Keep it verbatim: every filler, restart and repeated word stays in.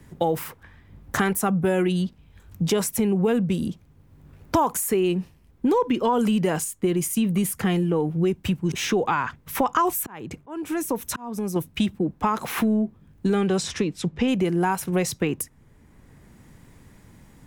of Canterbury, Justin Welby, talk say, no be all leaders they receive this kind love where people show are. For outside, hundreds of thousands of people park full London street to pay their last respect